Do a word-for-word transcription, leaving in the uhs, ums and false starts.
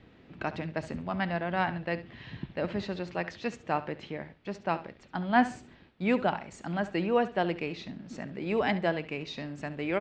got to invest in women, da, da, da. And the, the official just like, just stop it here, just stop it. Unless you guys, unless the U S delegations and the U N delegations and the European